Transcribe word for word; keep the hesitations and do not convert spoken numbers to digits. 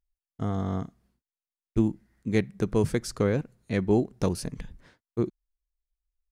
uh, to get the perfect square above one thousand. So